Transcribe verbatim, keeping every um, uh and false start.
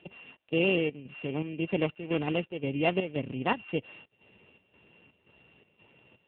que, según dicen los tribunales, debería de derribarse.